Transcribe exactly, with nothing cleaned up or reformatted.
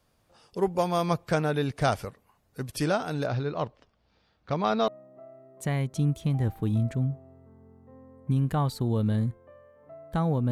ربما مكن للكافر ابتلاء لأهل الأرض كما نرى。在今天的福音中，您告诉我们，当我们